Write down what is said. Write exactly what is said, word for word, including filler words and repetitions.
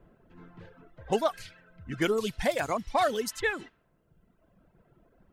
Hold up. You get early payout on parlays, too.